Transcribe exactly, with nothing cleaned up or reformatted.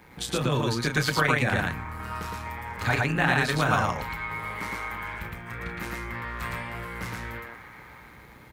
the hose to the spray gun. Tighten that as well.